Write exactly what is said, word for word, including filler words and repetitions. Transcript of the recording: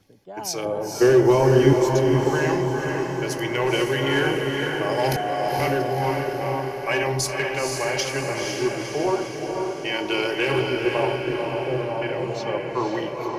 It's a very well-used program, as we note every year. Uh, all one hundred one items picked up last year than the year before, and uh, it averages about fifty items uh, per week.